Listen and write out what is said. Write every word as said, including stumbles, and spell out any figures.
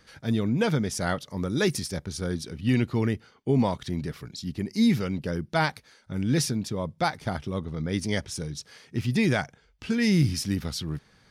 and you'll never miss out on the latest episodes of Unicorny or Marketing Difference. You can even go back and listen to our back catalogue of amazing episodes. If you do that, please leave us a review.